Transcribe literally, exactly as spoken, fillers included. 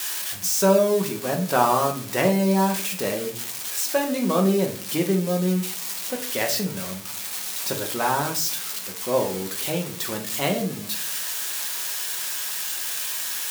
And so he went on day after day, spending money and giving money, but getting none, till at last the gold came to an end.